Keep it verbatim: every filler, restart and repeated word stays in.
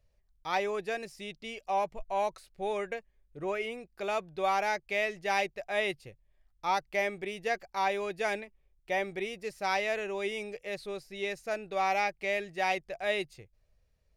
आयोजन city of Oxford rowing club द्वारा कयल जाइत अछि आ कैम्ब्रिजक आयोजन कैम्ब्रिजशायर रोइङ्ग एसोसिएशन द्वारा कयल जाइत अछि।